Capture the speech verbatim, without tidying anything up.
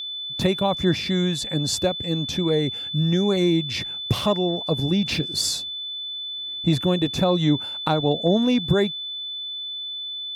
take off your shoes and step into a new age puddle of leeches. He's going to tell you, I will only break